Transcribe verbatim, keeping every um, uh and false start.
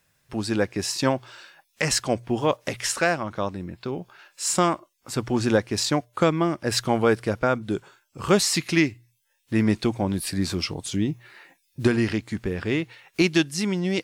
poser la question, est-ce qu'on pourra extraire encore des métaux sans se poser la question, comment est-ce qu'on va être capable de recycler les métaux qu'on utilise aujourd'hui, de les récupérer et de diminuer